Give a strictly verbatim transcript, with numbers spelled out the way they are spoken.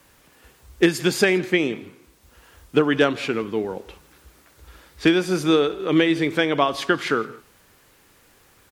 is the same theme, the redemption of the world. See, this is the amazing thing about Scripture.